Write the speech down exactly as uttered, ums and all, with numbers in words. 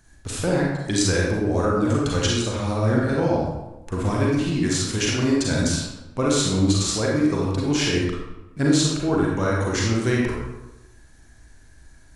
The fact is that the water never touches the hot iron at all, provided the heat is sufficiently intense, but assumes a slightly elliptical shape and is supported by a cushion of vapor.